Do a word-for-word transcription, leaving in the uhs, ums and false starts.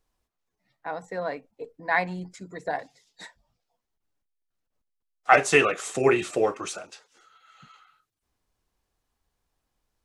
I would say like ninety-two percent. I'd say like forty-four percent.